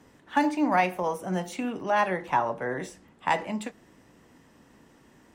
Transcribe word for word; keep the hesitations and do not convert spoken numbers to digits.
Hunting rifles in the two latter calibers had inter-